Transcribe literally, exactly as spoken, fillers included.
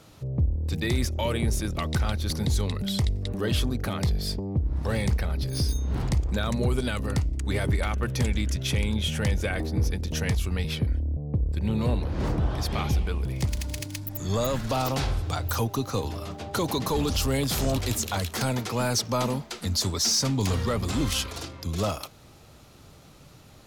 Today's audiences are conscious consumers, racially conscious, brand conscious. Now more than ever, we have the opportunity to change transactions into transformation. The new normal is possibility. Love Bottle by Coca-Cola. Coca-Cola transformed its iconic glass bottle into a symbol of revolution through love.